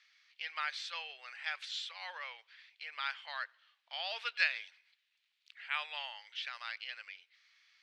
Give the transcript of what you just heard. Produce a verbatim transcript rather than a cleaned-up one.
in my soul and have sorrow in my heart all the day. How long shall my enemy